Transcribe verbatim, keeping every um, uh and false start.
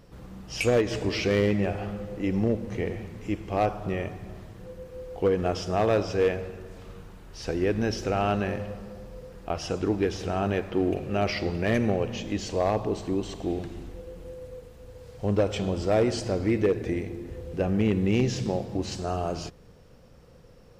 sva iskušenja i muke i patnje koje nas nalaze sa jedne strane, a sa druge strane tu našu nemoć i slabost ljudsku, onda ćemo zaista vidjeti da mi nismo u snazi.